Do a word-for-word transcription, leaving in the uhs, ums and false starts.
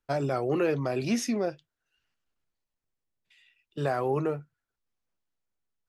Ah, la uno es malísima. La uno